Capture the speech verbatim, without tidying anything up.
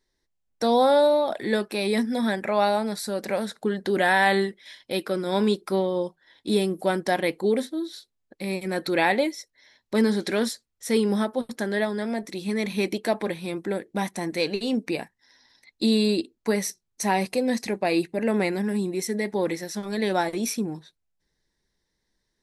Todo lo que ellos nos han robado a nosotros, cultural, económico y en cuanto a recursos eh, naturales, pues nosotros seguimos apostando a una matriz energética, por ejemplo, bastante limpia. Y pues sabes que en nuestro país, por lo menos, los índices de pobreza son elevadísimos.